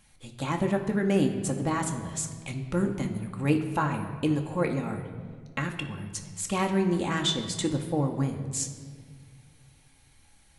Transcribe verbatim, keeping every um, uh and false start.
They gathered up the remains of the basilisk and burnt them in a great fire in the courtyard, afterwards scattering the ashes to the four winds.